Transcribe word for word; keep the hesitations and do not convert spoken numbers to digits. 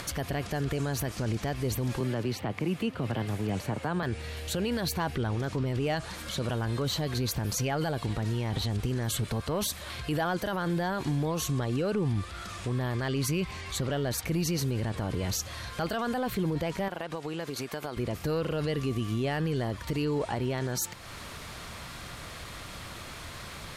que tracten temes d'actualitat des d'un punt de vista crític, obren avui el certamen. Són Inestable, una comèdia sobre l'angoixa existencial de la companyia argentina Sototos, i de l'altra banda, Mos Maiorum, una anàlisi sobre les crisis migratòries. D'altra banda, la Filmoteca rep avui la visita del director Robert Guédiguian i l'actriu Ariana